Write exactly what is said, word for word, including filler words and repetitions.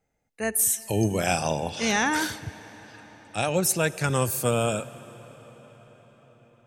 That's... Oh, well. Yeah. I was like kind of... Uh,